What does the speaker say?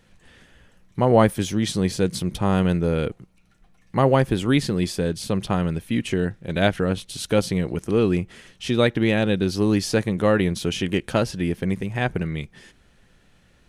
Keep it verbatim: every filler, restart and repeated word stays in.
My wife has recently said sometime in the My wife has recently said sometime in the future, and after us discussing it with Lily, she'd like to be added as Lily's second guardian so she'd get custody if anything happened to me.